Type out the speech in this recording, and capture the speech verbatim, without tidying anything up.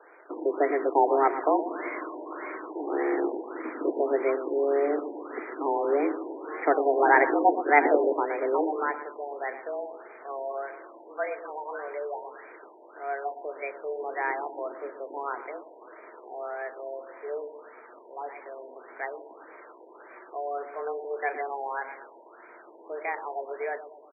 ऊपर से दिखा दूँ आपको, ऊपर से देखिए और ये छोटे से बना रखे हैं वैसे ही दिखाने के लिए मार चुके हैं वैसे, और बड़ी धमाका हो गई है और आपको देख के मजा आया बहुत कुछ देखो आते और प्लीज लाइक सब्सक्राइब और कमेंट भी कर देना यार। ठीक है, अगर वीडियो